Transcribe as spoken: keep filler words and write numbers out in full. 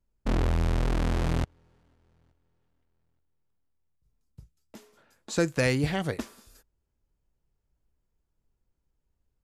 So there you have it.